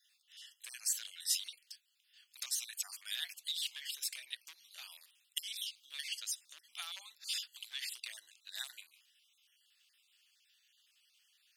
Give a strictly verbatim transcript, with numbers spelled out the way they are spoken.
werden sterilisiert. Und dass er jetzt auch merkt, ich möchte das gerne umbauen. Ich möchte das umbauen und möchte gerne lernen.